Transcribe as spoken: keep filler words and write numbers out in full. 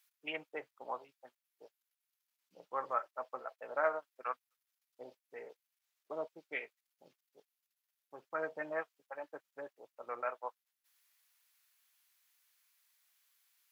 clientes, como dicen, de acuerdo a pues, la pedrada, pero este, bueno, sí que este, pues puede tener diferentes precios a lo largo